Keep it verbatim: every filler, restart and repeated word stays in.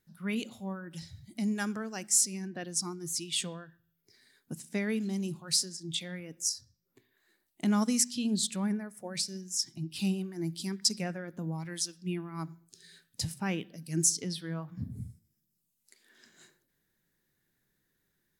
great horde, in number like sand that is on the seashore, with very many horses and chariots. And all these kings joined their forces and came and encamped together at the waters of Merom to fight against Israel.